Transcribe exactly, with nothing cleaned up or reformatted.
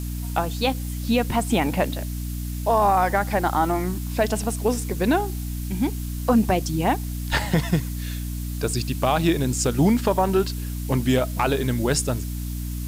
euch jetzt hier passieren könnte? Oh, gar keine Ahnung. Vielleicht, dass ich was Großes gewinne? Mhm. Und bei dir? Dass sich die Bar hier in einen Saloon verwandelt und wir alle in einem Western